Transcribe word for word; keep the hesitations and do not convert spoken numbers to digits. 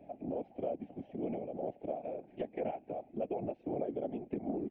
nostra discussione, una nostra eh, chiacchierata. La donna sola è veramente molto